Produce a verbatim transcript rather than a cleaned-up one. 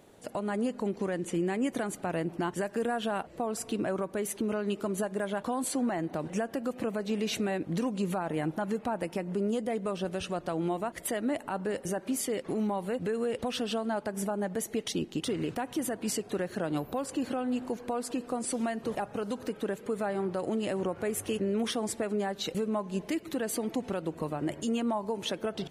Ona niekonkurencyjna, nietransparentna, zagraża polskim, europejskim rolnikom, zagraża konsumentom. Dlatego wprowadziliśmy drugi wariant. Na wypadek, jakby nie daj Boże weszła ta umowa, chcemy, aby zapisy umowy były poszerzone o tak zwane bezpieczniki, czyli takie zapisy, które chronią polskich rolników, polskich konsumentów, a produkty, które wpływają do Unii Europejskiej, muszą spełniać wymogi tych, które są tu produkowane i nie mogą przekroczyć